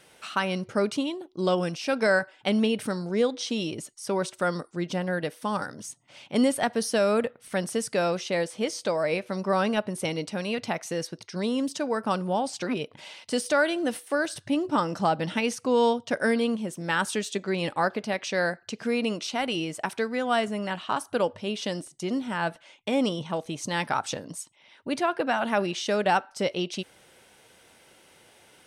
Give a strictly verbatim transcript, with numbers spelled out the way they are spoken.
high in protein, low in sugar, and made from real cheese sourced from regenerative farms. In this episode, Francisco shares his story from growing up in San Antonio, Texas, with dreams to work on Wall Street, to starting the first ping pong club in high school, to earning his master's degree in architecture, to creating Cheddies after realizing that hospital patients didn't have any healthy snack options. We talk about how he showed up to H E